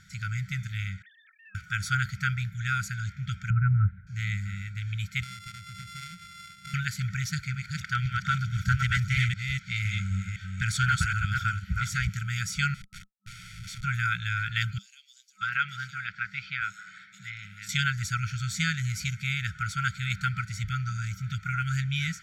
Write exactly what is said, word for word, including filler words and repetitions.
básicamente entre las personas que están vinculadas a los distintos programas de, del Ministerio, con las empresas que están matando constantemente eh, personas para trabajar. Esa intermediación nosotros la, la, la encuadramos dentro de la estrategia de acción al desarrollo social, es decir, que las personas que hoy están participando de distintos programas del M I D E S